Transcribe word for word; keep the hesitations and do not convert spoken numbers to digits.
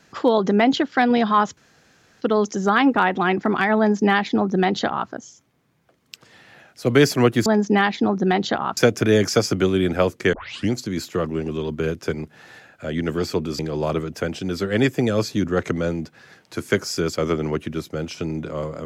Cool. Dementia-Friendly Hospitals Design Guideline from Ireland's National Dementia Office. So based on what you Ireland's National Dementia Office said today, accessibility in healthcare seems to be struggling a little bit, and uh, universal design a lot of attention. Is there anything else you'd recommend to fix this other than what you just mentioned? Uh,